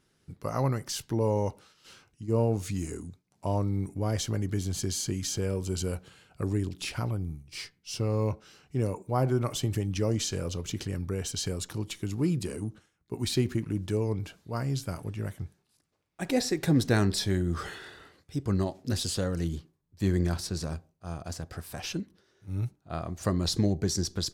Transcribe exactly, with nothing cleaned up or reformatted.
But I want to explore your view on why so many businesses see sales as a, a real challenge. So, you know, why do they not seem to enjoy sales or particularly embrace the sales culture? Because we do, but we see people who don't. Why is that? What do you reckon? I guess it comes down to people not necessarily viewing us as a uh, as a profession. Mm. Um, from a small business pers-